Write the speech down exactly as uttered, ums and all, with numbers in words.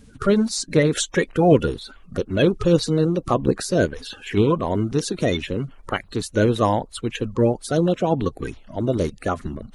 The Prince gave strict orders that no person in the public service should, on this occasion, practise those arts which had brought so much obloquy on the late government.